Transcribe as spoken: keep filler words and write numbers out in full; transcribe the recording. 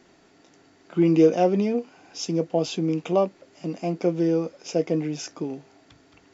Greendale Avenue Singapore Swimming Club and Anchorvale Secondary School